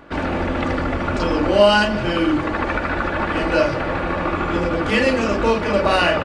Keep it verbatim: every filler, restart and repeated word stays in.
To the one who, in the, in the beginning of the book of the Bible,